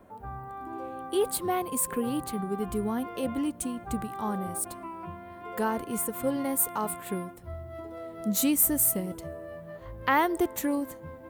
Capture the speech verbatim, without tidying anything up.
Each man is created with a divine ability to be honest. God is the fullness of truth. Jesus said, "I am the truth